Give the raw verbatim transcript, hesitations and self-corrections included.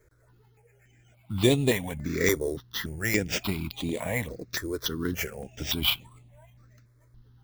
Then they would be able to reinstate the idol to its original position.